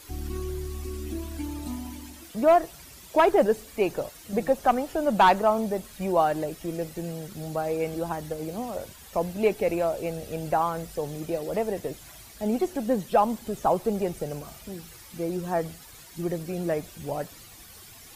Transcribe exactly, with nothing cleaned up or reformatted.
You're quite a risk taker, because coming from the background that you are, like you lived in Mumbai and you had the, you know, probably a career in, in dance or media, whatever it is, and you just took this jump to South Indian cinema, mm. where you had, you would have been like, what?